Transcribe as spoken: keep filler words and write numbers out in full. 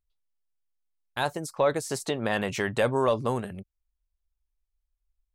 Athens Clark assistant manager Deborah Lonan